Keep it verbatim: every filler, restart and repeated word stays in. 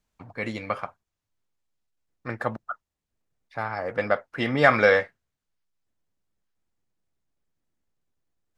เคยได้ยินปะครับมันขบวนใช่เป็นแบบพรีเมียมเลย